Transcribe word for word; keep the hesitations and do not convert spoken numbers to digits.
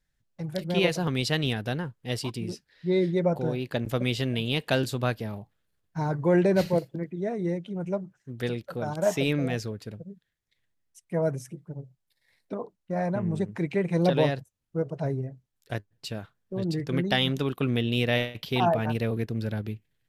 In fact मैं क्योंकि ऐसा बताऊँ, हमेशा नहीं आता ना ऐसी ये चीज। ये ये बात तो है। कोई कंफर्मेशन नहीं है कल सुबह क्या हो। हाँ, गोल्डन अपॉर्चुनिटी है ये, है कि मतलब जब तक बिल्कुल आ रहा है तब सेम मैं सोच रहा हूँ। तक इसके बाद स्किप करो। तो क्या है ना, मुझे हम्म। क्रिकेट खेलना चलो बहुत, यार। तुम्हें पता ही है। अच्छा। तो अच्छा तुम्हें लिटरली, टाइम तो बिल्कुल मिल नहीं रहा है, खेल हाँ पा यार, नहीं रहे होगे तुम जरा भी।